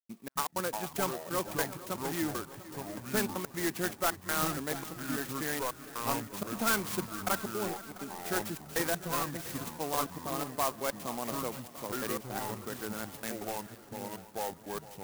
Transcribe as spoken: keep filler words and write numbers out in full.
Now, I want to just jump real quick. Some of you, depends on maybe your church background or maybe some of your experience. Um, sometimes sabbatical churches say that, so I don't think you just full on put on a five way. So I'm on a soap already quicker than I planned.